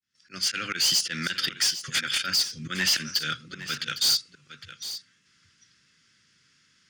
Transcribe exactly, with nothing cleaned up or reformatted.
lance alors le système Matrix pour faire face au Money Center de Reuters.